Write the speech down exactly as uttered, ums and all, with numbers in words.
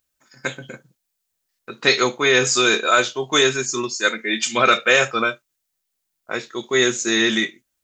Eu conheço, acho que eu conheço esse Luciano, que a gente mora perto, né? Acho que eu conheço ele.